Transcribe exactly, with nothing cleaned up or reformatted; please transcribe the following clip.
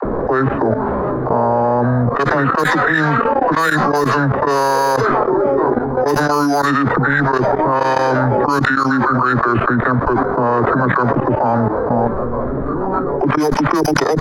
questo. Um, definitely special teams tonight wasn't, uh, wasn't where we wanted it to be, but um, throughout the year we've been great there, so you can't put uh, too much emphasis on. Uh,